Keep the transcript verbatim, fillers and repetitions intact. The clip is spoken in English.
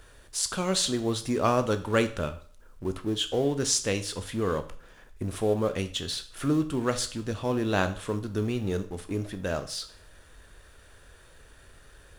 Scarcely was the ardor greater with which all the states of Europe in former ages flew to rescue the Holy Land from the dominion of infidels,